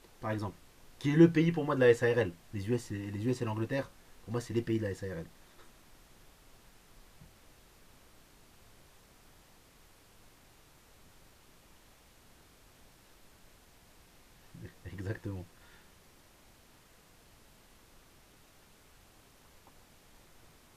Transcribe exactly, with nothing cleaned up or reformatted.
par exemple, qui est le pays pour moi de la S A R L. Les U S et, les U S et l'Angleterre, pour moi, c'est les pays de la S A R L. Exactement.